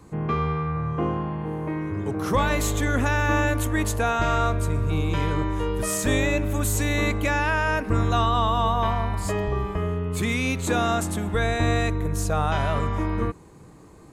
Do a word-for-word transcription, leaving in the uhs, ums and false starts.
Oh Christ, your hands reached out to heal the sinful, sick and lost. Teach us to reconcile